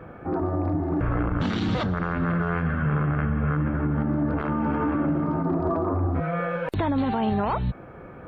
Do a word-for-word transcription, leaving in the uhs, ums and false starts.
頼めばいいの？